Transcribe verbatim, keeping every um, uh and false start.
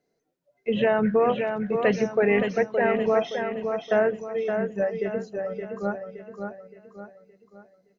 ijambo ritagikoreshwa cyangwa ritazwi rizajya risobanurwa